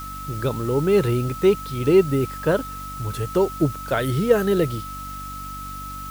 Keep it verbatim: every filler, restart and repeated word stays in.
गमलों में रेंगते कीड़े देखकर मुझे तो उबकाई ही आने लगी।